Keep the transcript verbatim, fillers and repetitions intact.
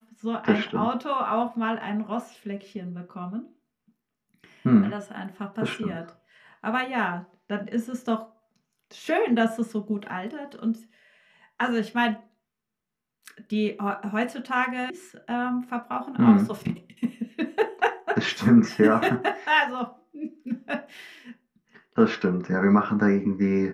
so Das ein stimmt. Auto auch mal ein Rostfleckchen bekommen, weil Mhm. das einfach Das stimmt. passiert. Aber ja, dann ist es doch schön, dass es so gut altert und also ich meine, die heu heutzutage ähm, verbrauchen auch so Mhm. viel. Das stimmt, ja. Also Das stimmt, ja. Wir machen da irgendwie